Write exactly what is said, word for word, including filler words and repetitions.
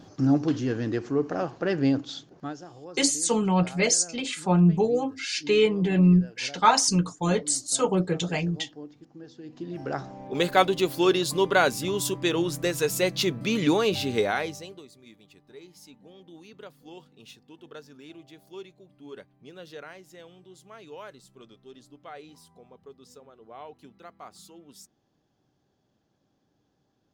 Não podia vender flor para eventos. Bis zum nordwestlich von Beaune stehenden Straßenkreuz zurückgedrängt. O mercado de flores no Brasil superou os dezessete bilhões de reais em dois mil e vinte e três, segundo o Ibraflor, Instituto Brasileiro de Floricultura. Minas Gerais é um dos maiores produtores do país, com uma produção anual que ultrapassou os